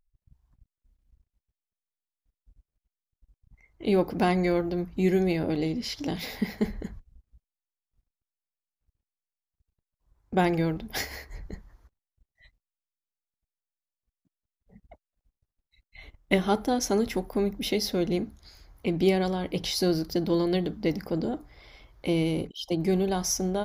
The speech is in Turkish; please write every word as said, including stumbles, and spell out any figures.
Yok, ben gördüm. Yürümüyor öyle ilişkiler. Ben gördüm. E, hatta sana çok komik bir şey söyleyeyim. E, bir aralar Ekşi Sözlük'te dolanırdı bu dedikodu. E, işte Gönül aslında